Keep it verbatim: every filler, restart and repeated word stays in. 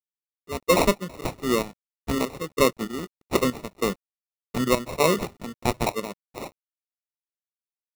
La peça consistia en el seu propi disc sense fer, ni llençols ni fotografies.